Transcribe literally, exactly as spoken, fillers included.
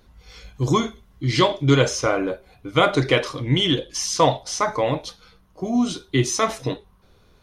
Rue Jean de la Salle, vingt-quatre mille cent cinquante Couze-et-Saint-Front